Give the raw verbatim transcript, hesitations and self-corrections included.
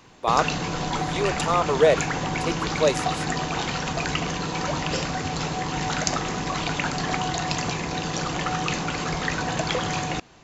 Bob, if you and Tom are ready, take your places.